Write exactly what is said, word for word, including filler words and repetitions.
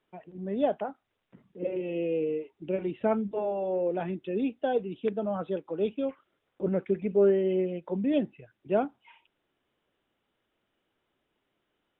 inmediata, eh, realizando las entrevistas y dirigiéndonos hacia el colegio con nuestro equipo de convivencia, ¿ya?